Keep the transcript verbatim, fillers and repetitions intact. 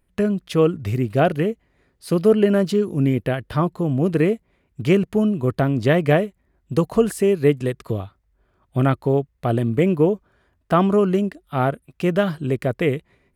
ᱢᱤᱫᱴᱟᱝ ᱪᱚᱞ ᱫᱷᱤᱨᱤᱜᱟᱨ ᱨᱮ ᱥᱚᱫᱚᱨ ᱞᱮᱱᱟ ᱡᱮ ᱩᱱᱤ ᱮᱴᱟᱜ ᱴᱷᱟᱣ ᱠᱚ ᱢᱩᱫᱽᱨᱮ ᱜᱮᱞᱯᱩᱱ ᱜᱚᱴᱟᱝ ᱡᱟᱭᱜᱟᱭ ᱫᱚᱠᱷᱚᱞ ᱥᱮ ᱨᱮᱡ ᱞᱮᱫ ᱠᱚᱣᱟ, ᱚᱱᱟᱠᱚ ᱯᱟᱞᱮᱢᱵᱮᱝᱜᱚ, ᱛᱟᱢᱨᱚᱞᱤᱝ ᱟᱨ ᱠᱮᱫᱟᱦ ᱞᱮᱠᱟᱛᱮ